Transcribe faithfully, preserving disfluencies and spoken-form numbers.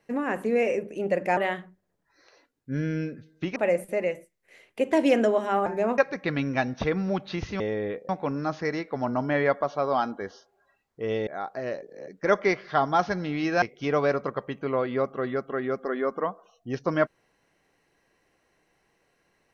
Hacemos así, ve, intercambia Mm, fíjate, pareceres. ¿Qué estás viendo vos ahora? Cambiamos. fíjate que me enganché muchísimo eh, con una serie como no me había pasado antes. Eh, ah, eh, eh, creo que jamás en mi vida quiero ver otro capítulo y otro y otro y otro y otro. Y esto me ha